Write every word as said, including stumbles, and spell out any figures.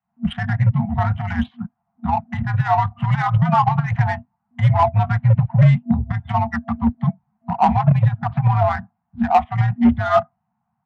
সেটা কিন্তু ঘরে চলে এসছে। তো এটা যে আবার চলে আসবে না আমাদের এখানে, এই ভাবনাটা কিন্তু খুবই উদ্বেগজনক একটা তথ্য। আমার নিজের কাছে মনে হয় যে আসলে এটা